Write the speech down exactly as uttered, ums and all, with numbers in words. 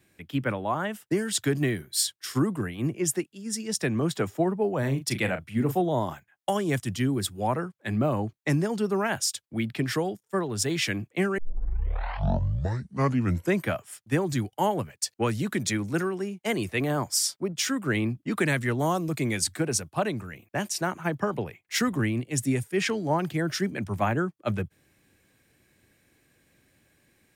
To keep it alive, there's good news. TruGreen is the easiest and most affordable way to get a beautiful lawn. All you have to do is water and mow, and they'll do the rest. Weed control, fertilization, aeration. Might not even think of. They'll do all of it, while you can do literally anything else. With TruGreen, you can have your lawn looking as good as a putting green. That's not hyperbole. TruGreen is the official lawn care treatment provider of the